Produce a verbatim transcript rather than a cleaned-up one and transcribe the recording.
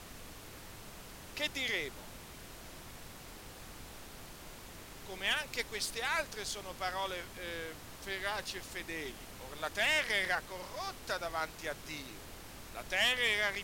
che diremo? Come anche queste altre sono parole eh, veraci e fedeli. Or la terra era corrotta davanti a Dio, la terra era